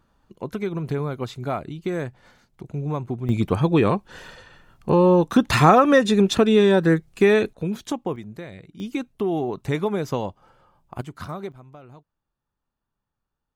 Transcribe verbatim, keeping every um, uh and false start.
어떻게 그럼 대응할 것인가? 이게 또 궁금한 부분이기도 하고요. 어, 그 다음에 지금 처리해야 될 게 공수처법인데 이게 또 대검에서 아주 강하게 반발을 하고